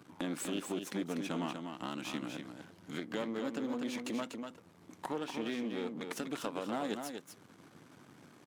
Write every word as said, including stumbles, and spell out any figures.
הם הפריחו אצלי בנשמה, האנשים האלה. וגם באמת אני מרגיש שכמעט כל השירים, וקצת בכוונה יצאו.